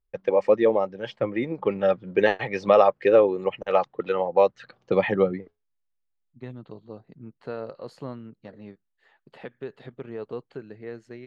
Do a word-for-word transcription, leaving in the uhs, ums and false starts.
كانت تبقى فاضية وما عندناش تمرين، كنا بنحجز ملعب كده ونروح نلعب كلنا مع بعض، كانت بتبقى حلوة أوي. جامد والله. انت اصلا يعني بتحب تحب الرياضات اللي هي زي